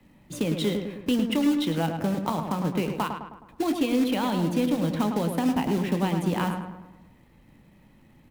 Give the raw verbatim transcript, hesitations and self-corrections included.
限制，并终止了跟澳方的对话。目前，全澳已接种了超过三百六十万剂阿